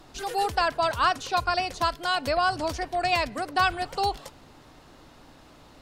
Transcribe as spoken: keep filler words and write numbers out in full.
বিষ্ণুপুর তারপর আজ সকালে ছাতনা দেওয়াল ধসে পড়ে এক বৃদ্ধার মৃত্যু।